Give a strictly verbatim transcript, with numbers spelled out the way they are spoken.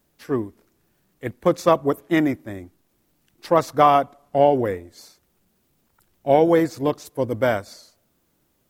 truth. It puts up with anything. Trust God always. Always looks for the best.